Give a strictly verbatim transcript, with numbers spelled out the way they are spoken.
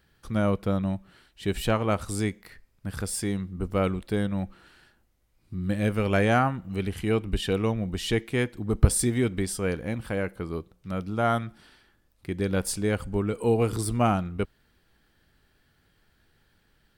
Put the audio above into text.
שכנע אותנו שאפשר להחזיק נכסים בבעלותנו מעבר לים ולחיות בשלום ובשקט ובפסיביות בישראל. אין חיה כזאת. נדל"ן כדי להצליח בו לאורך זמן.